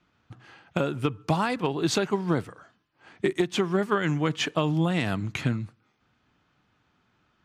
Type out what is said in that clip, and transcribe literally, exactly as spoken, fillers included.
Uh, the Bible is like a river. It's a river in which a lamb can